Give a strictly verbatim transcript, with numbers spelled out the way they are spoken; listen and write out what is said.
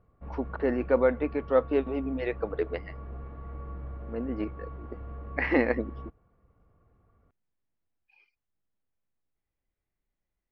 खूब खेली, कबड्डी की ट्रॉफी अभी भी मेरे कमरे में है, मैंने जीता।